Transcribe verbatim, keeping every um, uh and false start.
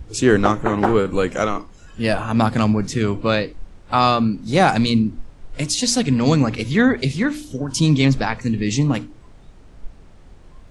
So you're knocking on wood. Like, I don't... Yeah, I'm knocking on wood too. But, um, yeah, I mean, it's just, like, annoying. Like, if you're if you're fourteen games back in the division, like,